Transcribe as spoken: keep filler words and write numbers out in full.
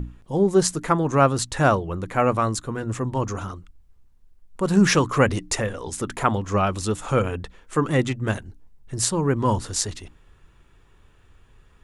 All this the camel drivers tell when the caravans come in from Bodrahan. But who shall credit tales that camel drivers have heard from aged men in so remote a city?